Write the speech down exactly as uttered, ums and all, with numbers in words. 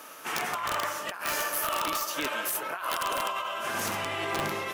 Ist hier die Frage.